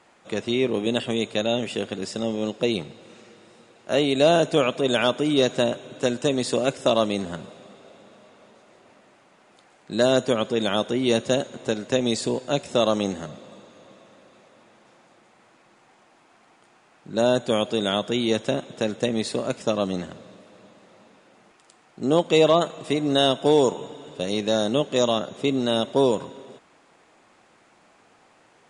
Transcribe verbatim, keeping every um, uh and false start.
كثير وبنحو كلام شيخ الإسلام ابن القيم، أي لا تعطي العطية تلتمس أكثر منها، لا تعطي العطية تلتمس أكثر منها، لا تعطي العطية تلتمس أكثر منها. نقر في الناقور، فإذا نقر في الناقور